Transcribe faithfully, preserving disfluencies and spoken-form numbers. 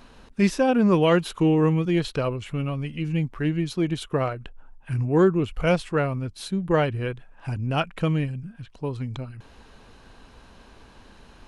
They sat in the large schoolroom of the establishment on the evening previously described, and word was passed round that Sue Bridehead had not come in at closing time.